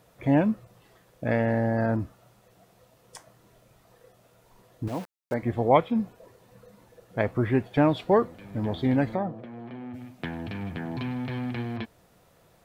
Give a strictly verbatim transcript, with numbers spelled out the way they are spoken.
can. And you know, thank you for watching. I appreciate the channel support, and we'll see you next time.